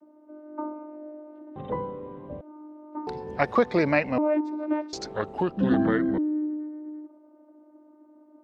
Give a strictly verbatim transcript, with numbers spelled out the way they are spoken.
I quickly make my way to the next. I quickly make my